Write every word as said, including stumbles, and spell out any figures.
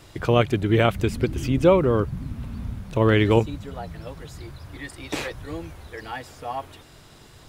collected, do we have to spit the seeds out, or it's all ready to go? The seeds are like an okra seed. You just eat straight through them. They're nice, soft.